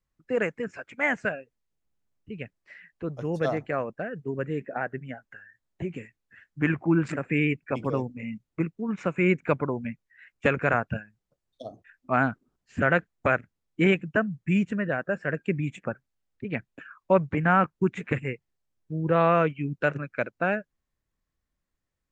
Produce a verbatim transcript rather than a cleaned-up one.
होते रहते हैं, सच में ऐसा है। ठीक है। तो दो अच्छा। बजे क्या होता है, दो बजे एक आदमी आता है। ठीक है। बिल्कुल सफेद ठीक है। कपड़ों में, बिल्कुल सफेद कपड़ों में चलकर आता है। अच्छा। हाँ। सड़क पर एकदम बीच में जाता है, सड़क के बीच पर। ठीक है। और बिना कुछ कहे पूरा यू टर्न करता है,